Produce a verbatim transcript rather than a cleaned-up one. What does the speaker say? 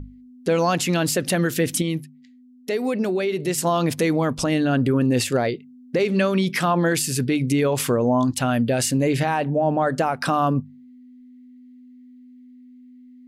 They're launching on September fifteenth. They wouldn't have waited this long if they weren't planning on doing this right. They've known e-commerce is a big deal for a long time, Dustin. They've had Walmart dot com